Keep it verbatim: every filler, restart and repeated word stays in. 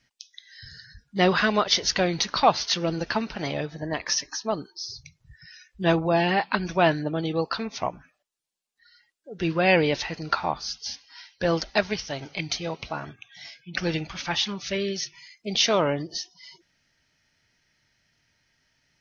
Know how much it's going to cost to run the company over the next six months. Know where and when the money will come from. Be wary of hidden costs. Build everything into your plan, including professional fees, insurance,